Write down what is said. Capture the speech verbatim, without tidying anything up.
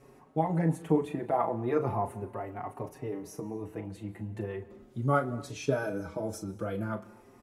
What I'm going to talk to you about on the other half of the brain that I've got here is some other things you can do. You might want to share the halves of the brain out.